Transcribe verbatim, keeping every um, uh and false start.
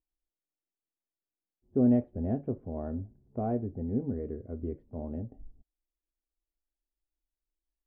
So in exponential form, five is the numerator of the exponent,